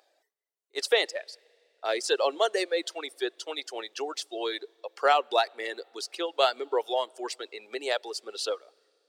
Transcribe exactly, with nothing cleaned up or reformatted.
It's fantastic. Uh, he said, on Monday, May twenty-fifth, twenty twenty, George Floyd, a proud black man, was killed by a member of law enforcement in Minneapolis, Minnesota.